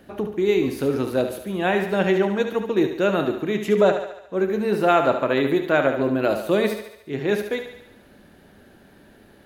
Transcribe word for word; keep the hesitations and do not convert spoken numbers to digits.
Tupi, em São José dos Pinhais, na região metropolitana de Curitiba, organizada para evitar aglomerações e respeitar